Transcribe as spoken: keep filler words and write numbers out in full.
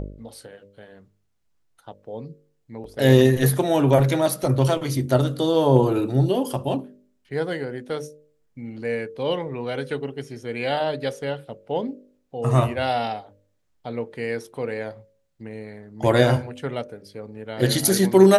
No sé, eh, Japón. Me gustaría Eh, es como el lugar que más te antoja visitar de todo el mundo, Japón. Fíjate que ahorita es- de todos los lugares yo creo que sí sería ya sea Japón o ir Ajá, a, a lo que es Corea. Me, me llama Corea. mucho la atención ir a, El a chiste sí es por algún... una